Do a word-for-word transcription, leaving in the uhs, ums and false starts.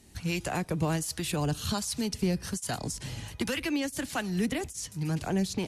het ek 'n baie spesiale gas met wie ek gesels. Die burgemeester van Lourdes, niemand anders nie